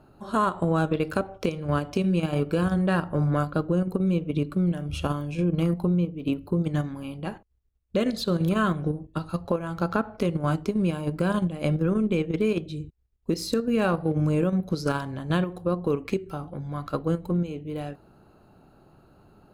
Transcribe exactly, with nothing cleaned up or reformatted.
Muha owabaire kapiteini wa tiimu ya Uganda omu mwaka gw'enkumi ibiri ikumi na mushanju n'enkumi ibiri ikumi na mwenda, Denis Onyango akakora nka kapiteini wa tiimu ya Uganda emirundi ebiri egi kuhisya obu yahumwire omu kuzaana nari kuba goalkeeper omu mwaka gw'enkumi ibiri abiri.